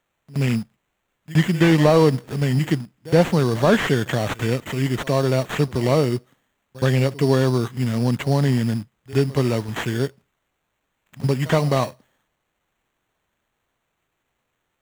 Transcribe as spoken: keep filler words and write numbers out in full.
I mean, you can do low, and I mean, you could definitely reverse your tri-step, so you could start it out super low, bring it up to wherever, you know, one twenty, and then didn't put it over and sear it. But you're talking about